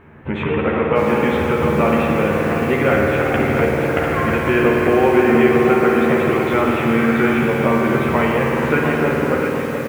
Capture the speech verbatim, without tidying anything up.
Myślę, że tak naprawdę pierwszy set oddaliśmy, nie grając siatki, i dopiero w połowie drugiego seta gdzieś tam się rozgrzaliśmy, zaczęliśmy naprawdę grać fajnie. Trzeci set, tak